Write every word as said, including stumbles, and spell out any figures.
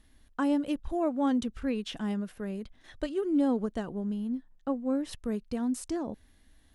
I am a poor one to preach, I am afraid, but you know what that will mean. A worse breakdown still.